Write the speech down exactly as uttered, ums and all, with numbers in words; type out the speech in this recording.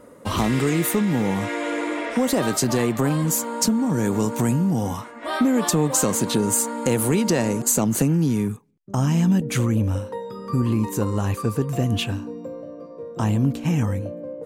Hungry for more? Whatever today brings, tomorrow will bring more. Miratorg sausages. Every day, something new. I am a dreamer who leads a life of adventure. I am caring